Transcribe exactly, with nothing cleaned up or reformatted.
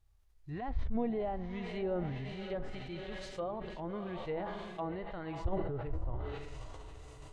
L'Ashmolean Museum de l'université d'Oxford en Angleterre en est un exemple récent.